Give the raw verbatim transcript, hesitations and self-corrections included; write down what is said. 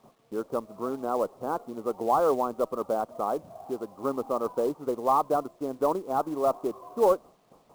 Here comes Brune now attacking as Aguirre winds up on her backside. She has a grimace on her face as they lob down to Scandoni. Abby left it short.